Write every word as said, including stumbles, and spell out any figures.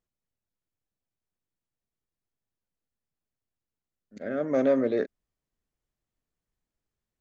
يا عم هنعمل ايه؟